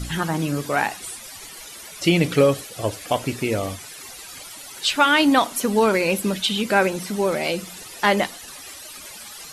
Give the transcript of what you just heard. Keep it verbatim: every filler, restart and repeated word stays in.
have any regrets. Tina Clough of Poppy P R. Try not to worry as much as you're going to worry, and